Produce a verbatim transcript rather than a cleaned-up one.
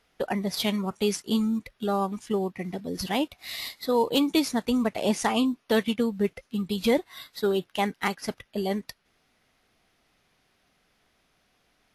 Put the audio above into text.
to understand what is int, long, float and doubles, right? So int is nothing but a signed thirty-two bit integer, so it can accept a length